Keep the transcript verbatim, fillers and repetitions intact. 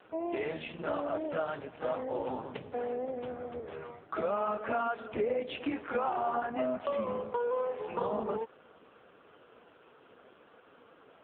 Вечно останется он, как от печки каменки снова.